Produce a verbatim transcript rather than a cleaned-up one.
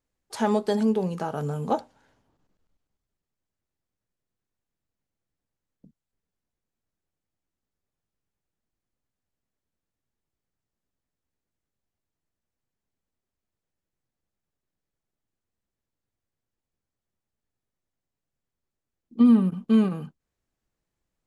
잘못된 행동이다라는 거? 음, 음.